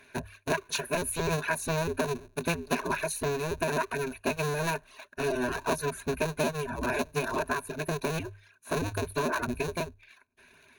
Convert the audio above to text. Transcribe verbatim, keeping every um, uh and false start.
لا شغال فيه وحاسس ان انت بتبدع وحاسس ان انت لا انا محتاج ان انا اصرف في مكان تاني او اعدي او اتعب في اماكن تانية، فممكن تدور على مكان تاني.